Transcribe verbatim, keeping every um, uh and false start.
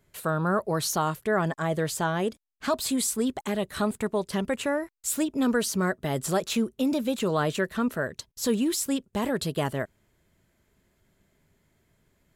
Firmer or softer on either side? Helps you sleep at a comfortable temperature? Sleep Number Smart Beds let you individualize your comfort so you sleep better together.